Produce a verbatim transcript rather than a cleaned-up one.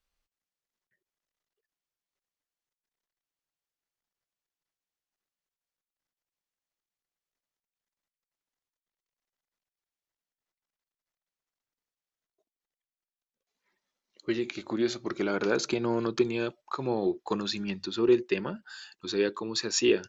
Oye, qué curioso, porque la verdad es que no, no tenía como conocimiento sobre el tema, no sabía cómo se hacía.